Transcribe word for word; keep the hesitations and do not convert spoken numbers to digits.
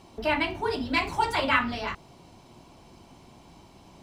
แกแม่งพูดอย่างนี้แม่งโคตรใจดำเลยอะ